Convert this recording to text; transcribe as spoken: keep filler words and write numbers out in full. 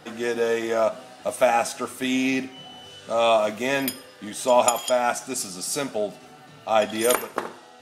to get a, uh, a faster feed. Uh, again, you saw how fast, this is a simple idea, but